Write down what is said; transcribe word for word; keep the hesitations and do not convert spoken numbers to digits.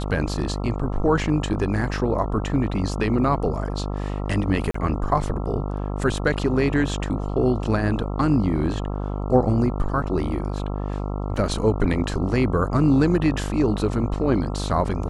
expenses in proportion to the natural opportunities they monopolize, and make it unprofitable for speculators to hold land unused or only partly used, thus opening to labor unlimited fields of employment, solving the